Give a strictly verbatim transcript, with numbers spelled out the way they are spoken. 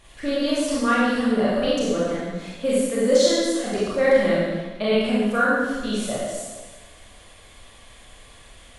Previous to my becoming acquainted with him, his physicians had declared him in a confirmed thesis